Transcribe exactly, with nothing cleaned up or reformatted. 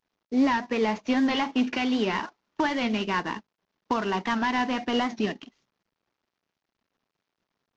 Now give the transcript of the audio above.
La apelación de la Fiscalía fue denegada por la Cámara de Apelaciones.